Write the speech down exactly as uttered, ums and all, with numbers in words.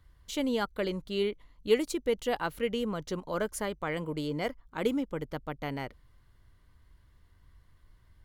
ஷனியாக்களின் கீழ் எழுச்சி பெற்ற அப்ரிடி மற்றும் ஒரக்சாய் பழங்குடியினர் அடிமைப்படுத்தப்பட்டனர்.